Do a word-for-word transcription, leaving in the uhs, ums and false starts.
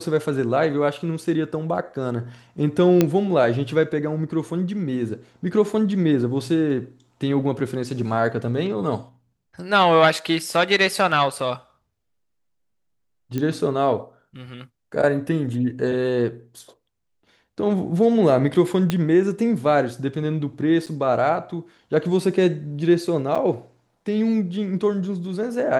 você vai fazer live, eu acho que não seria tão bacana. Então, vamos lá, a gente vai pegar um microfone de mesa. Microfone de mesa, você tem alguma preferência de marca também ou não? Não, eu acho que só direcional só. Direcional. Uhum. Cara, entendi. É, Então, vamos lá, microfone de mesa tem vários, dependendo do preço, barato. Já que você quer direcional, tem um de, em torno de uns duzentos reais.